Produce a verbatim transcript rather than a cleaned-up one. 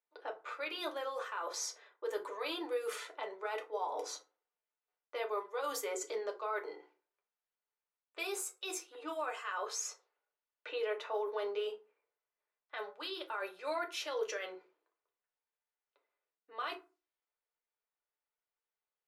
a pretty little house with a green roof and red walls. There were roses in the garden. "This is your house," Peter told Wendy, "and we are your children." My